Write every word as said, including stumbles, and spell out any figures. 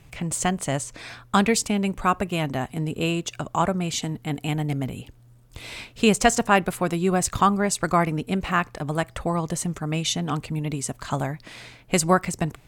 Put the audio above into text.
Consensus, Understanding Propaganda in the Age of Automation and Anonymity. He has testified before the U S Congress regarding the impact of electoral disinformation on communities of color. His work has been